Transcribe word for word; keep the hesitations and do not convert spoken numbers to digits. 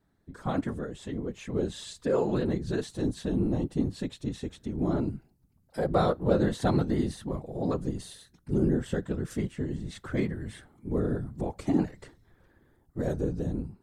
controversy, which was still in existence in nineteen sixty sixty-one, about whether some of these, well, all of these lunar circular features, these craters, were volcanic rather than